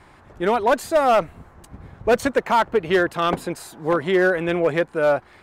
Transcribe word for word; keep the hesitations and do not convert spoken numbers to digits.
You know what, let's, uh, let's hit the cockpit here, Tom, since we're here, and then we'll hit the,